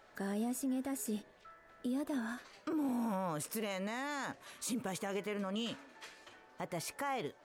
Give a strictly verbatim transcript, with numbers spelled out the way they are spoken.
怪しげだし嫌だわ。もう失礼ね。心配してあげてるのに。私帰る。